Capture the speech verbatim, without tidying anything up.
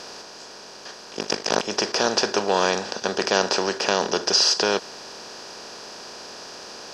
He, deca he decanted the wine and began to recount the disturbing